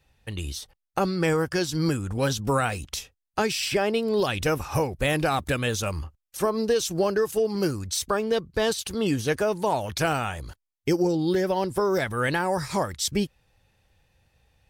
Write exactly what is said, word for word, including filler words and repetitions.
seventies, America's mood was bright, a shining light of hope and optimism. From this wonderful mood sprang the best music of all time. It will live on forever in our hearts. Be-